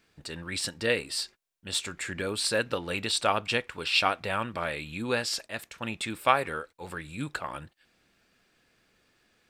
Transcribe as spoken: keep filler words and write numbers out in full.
In recent days, Mister Trudeau said the latest object was shot down by a U S F twenty-two fighter over Yukon.